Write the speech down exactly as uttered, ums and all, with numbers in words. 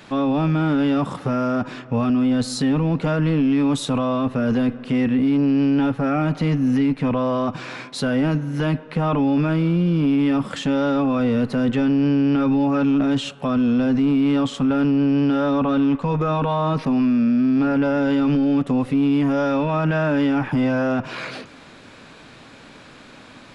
وما يخفى ونيسرك لليسرى فذكر إن نفعت الذكرى سيذكر من يخشى ويتجنبها الأشقى الذي يصلى النار الكبرى ثم لا يموت فيها ولا يحيا